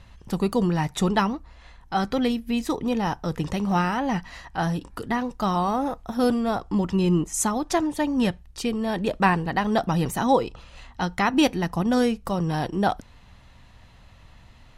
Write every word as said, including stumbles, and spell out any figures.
Rồi cuối cùng là trốn đóng. À, tôi lấy ví dụ như là ở tỉnh Thanh Hóa là à, đang có hơn một nghìn sáu trăm doanh nghiệp trên địa bàn là đang nợ bảo hiểm xã hội. À, cá biệt là có nơi còn nợ